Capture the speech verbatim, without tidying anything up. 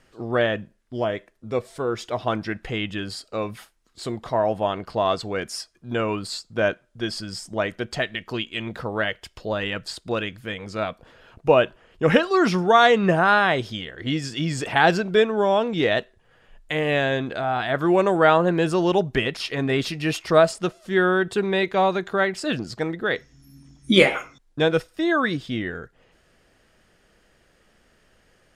read like the first one hundred pages of some Karl von Clausewitz knows that this is like the technically incorrect play of splitting things up. But, you know, Hitler's riding high here. He's he's hasn't been wrong yet. And uh, everyone around him is a little bitch, and they should just trust the Fuhrer to make all the correct decisions. It's going to be great. Yeah. Now, the theory here